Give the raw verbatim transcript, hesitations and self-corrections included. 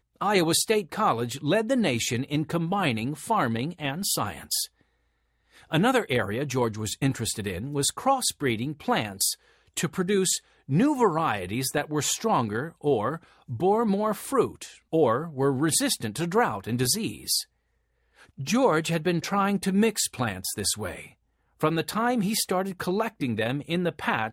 Iowa State College led the nation in combining farming and science. Another area George was interested in was crossbreeding plants to produce new varieties that were stronger or bore more fruit or were resistant to drought and disease. George had been trying to mix plants this way from the time he started collecting them in the patch